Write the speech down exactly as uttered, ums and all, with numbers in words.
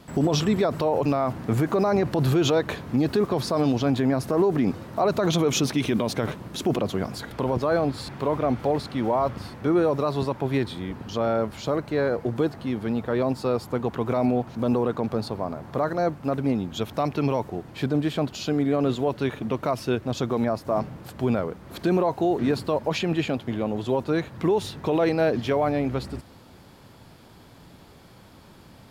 Umożliwia to na wykonanie podwyżek nie tylko w samym Urzędzie Miasta Lublin, ale także we wszystkich jednostkach współpracujących. Wprowadzając program Polski Ład, były od razu zapowiedzi, że wszelkie ubytki wynikające z tego programu będą rekompensowane. Pragnę nadmienić, że w tamtym roku siedemdziesiąt trzy miliony złotych do kasy naszego miasta wpłynęły. W tym roku jest to osiemdziesiąt milionów złotych plus kolejne działania inwestycyjne.